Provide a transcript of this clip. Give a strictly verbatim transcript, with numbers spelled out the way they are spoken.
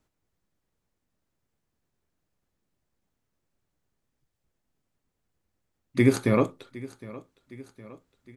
تيجي اختيارات.